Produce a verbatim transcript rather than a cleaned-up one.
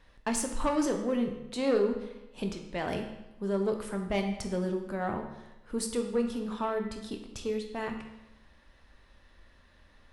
I suppose it wouldn't do, hinted Billy, with a look from Ben to the little girl, who stood winking hard to keep the tears back.